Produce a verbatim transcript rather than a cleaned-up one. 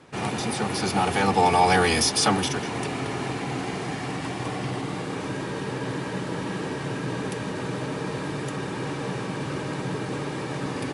Medicine services not available in all areas. Some restrictions.